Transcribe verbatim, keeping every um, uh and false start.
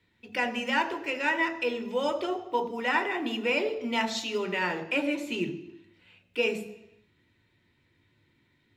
El candidato que gana el voto popular a nivel nacional, es decir, que